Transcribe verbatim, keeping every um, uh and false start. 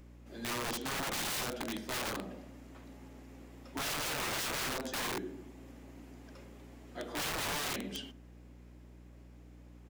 and there was not a soul to be found. Where have I gone to? I called names,